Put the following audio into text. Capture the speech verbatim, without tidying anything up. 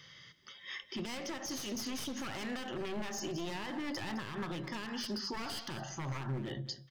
Die Welt hat sich inzwischen verändert und in das Idealbild einer amerikanischen Vorstadt verwandelt.